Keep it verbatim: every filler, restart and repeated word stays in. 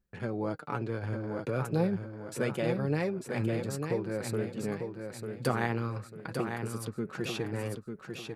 her work under her birth name, so they gave her a name, and they just called her sort of, you know, Diana. I think because it's a good Christian name.